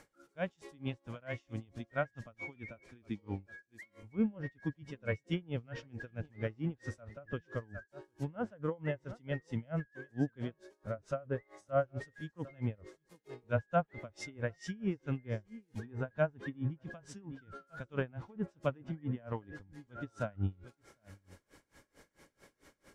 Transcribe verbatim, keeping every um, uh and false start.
В качестве места выращивания прекрасно подходит открытый грунт. Вы можете купить это растение в нашем интернет-магазине всесорта точка ру. У нас огромный ассортимент семян, луковиц, рассады, саженцев и крупномеров. Доставка по всей России и СНГ. Для заказа перейдите по ссылке, которая находится под этим видеороликом, в описании.